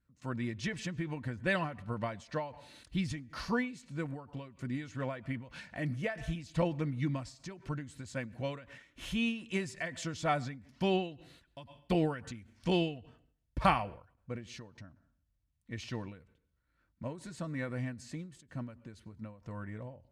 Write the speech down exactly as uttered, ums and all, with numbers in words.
for the Egyptian people because they don't have to provide straw. He's increased the workload for the Israelite people, and yet he's told them you must still produce the same quota. He is exercising full authority, full power, but it's short-term. It's short-lived. Moses, on the other hand, seems to come at this with no authority at all.